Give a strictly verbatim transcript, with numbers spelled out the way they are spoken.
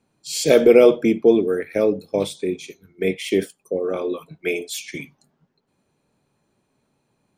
Several people were held hostage in a makeshift corral on Main Street.